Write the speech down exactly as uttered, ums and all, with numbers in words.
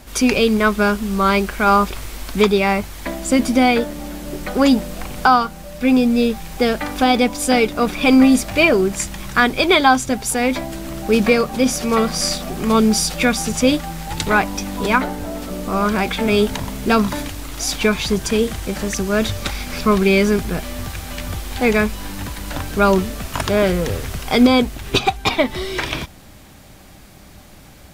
to another Minecraft video. So today we are bringing you the third episode of Henry's Builds, and in the last episode we built this mon- monstrosity right here, or actually love-strosity, if there's a word. Probably isn't, but there we go. Roll. Uh, and then